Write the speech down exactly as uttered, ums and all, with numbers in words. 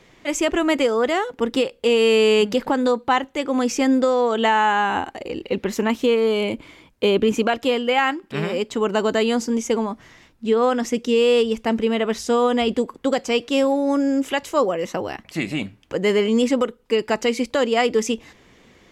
Parecía prometedora, porque eh, que es cuando parte como diciendo la el, el personaje eh, principal, que es el de Anne, que uh-huh. es hecho por Dakota Johnson, dice como yo no sé qué, y está en primera persona, y tú, tú ¿cachai? Que es un flash forward esa weá. Sí, sí. Desde el inicio, porque ¿cachai? Su historia, y tú decís,